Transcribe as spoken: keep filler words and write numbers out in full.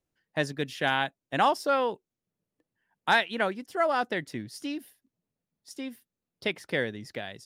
has a good shot. And also, I you know, you throw out there too, Steve, Steve takes care of these guys.